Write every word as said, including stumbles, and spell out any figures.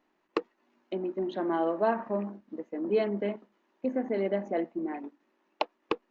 Emite un llamado bajo, descendiente, que se acelera hacia el final.